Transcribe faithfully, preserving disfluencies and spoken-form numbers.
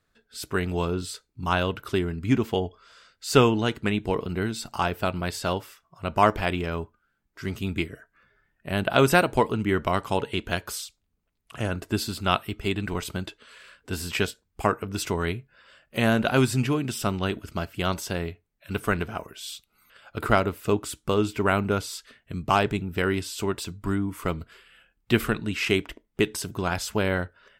Spring was mild, clear, and beautiful, so like many Portlanders, I found myself on a bar patio drinking beer. And I was at a Portland beer bar called Apex, and this is not a paid endorsement. This is just part of the story. And I was enjoying the sunlight with my fiancé and a friend of ours. A crowd of folks buzzed around us, imbibing various sorts of brew from differently shaped bits of glassware,